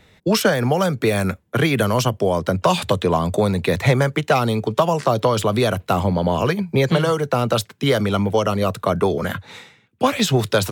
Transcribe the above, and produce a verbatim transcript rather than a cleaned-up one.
Usein molempien riidan osapuolten tahtotila on kuitenkin, että hei, meidän pitää niin kuin tavalla tai toisella viedä tämä homma maaliin, niin että me mm. löydetään tästä tie, millä me voidaan jatkaa duuneja. Parisuhteesta